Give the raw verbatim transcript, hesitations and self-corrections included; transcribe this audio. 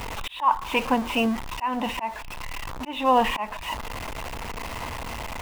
shot sequencing, sound effects, visual effects,